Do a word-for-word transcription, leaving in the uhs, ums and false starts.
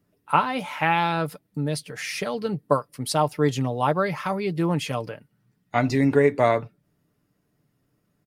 I have Mister Sheldon Burke from South Regional Library. How are you doing, Sheldon? I'm doing great, Bob.